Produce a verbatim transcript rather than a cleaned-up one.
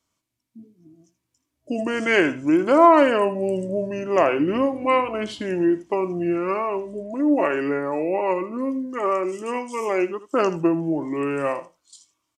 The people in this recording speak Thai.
กูไม่เน็ตไม่ได้อะมึงกูมีหลายเรื่องมากในชีวิตตอนเนี้ยกูไม่ไหวแล้วอะเรื่องงานเรื่องอะไรก็เต็มไปหมดเลยอะ